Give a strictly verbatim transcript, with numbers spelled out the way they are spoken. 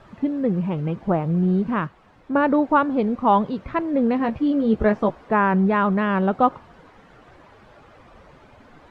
ขึ้นหนึ่งแห่งในแขวงนี้ค่ะมาดูความเห็นของอีกท่านหนึ่งนะคะที่มีประสบการณ์ยาวนานแล้วก็